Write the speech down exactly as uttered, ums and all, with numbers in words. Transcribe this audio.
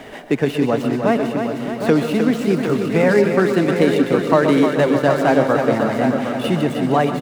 because she wasn't invited. So she received her very first invitation to a party that was outside of our family, and she just lights